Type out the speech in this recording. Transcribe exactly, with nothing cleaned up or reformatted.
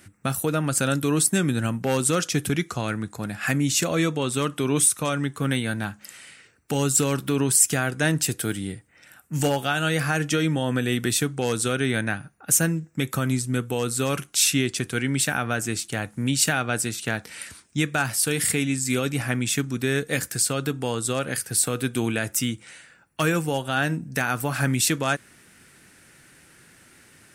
من خودم مثلا درست نمیدونم بازار چطوری کار میکنه، همیشه آیا بازار درست کار میکنه یا نه، بازار درست کردن چطوریه، واقعا آیا هر جایی معامله‌ای بشه بازاره یا نه، اصلا مکانیزم بازار چیه، چطوری میشه عوضش کرد، میشه عوضش کرد. یه بحثای خیلی زیادی همیشه بوده، اقتصاد بازار، اقتصاد دولتی. آیا واقعا دعوا همیشه باید